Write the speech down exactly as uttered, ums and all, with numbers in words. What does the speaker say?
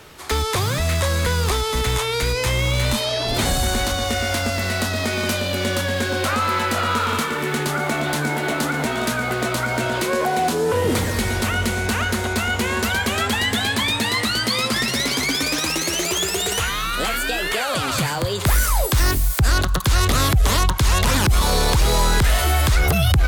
Shall we?